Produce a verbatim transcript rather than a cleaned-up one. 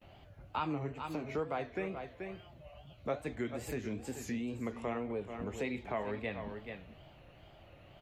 I'm not one hundred percent sure, but I think, I think that's a good decision to see McLaren with Mercedes power again.